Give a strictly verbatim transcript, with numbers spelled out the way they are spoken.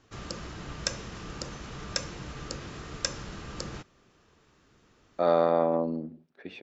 Ähm, Küche.